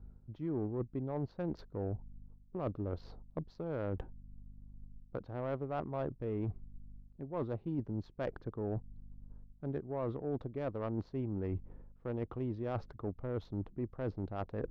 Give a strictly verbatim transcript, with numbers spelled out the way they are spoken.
duel would be nonsensical, bloodless, absurd. But however that might be, it was a heathen spectacle, and it was altogether unseemly for an ecclesiastical person to be present at it.